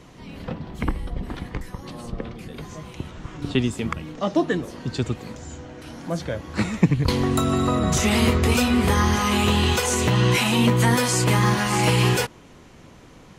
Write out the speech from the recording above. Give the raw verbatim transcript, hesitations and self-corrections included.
シェリー先輩。あ、撮ってんの？一応撮ってます。マジかよ。